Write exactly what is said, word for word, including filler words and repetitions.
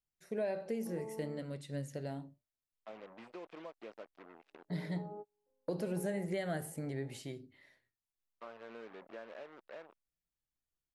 Full ayakta izledik seninle maçı mesela. Aynen bizde oturmak yasak gibi bir şey. Oturursan izleyemezsin gibi bir şey. Aynen öyle. Yani en en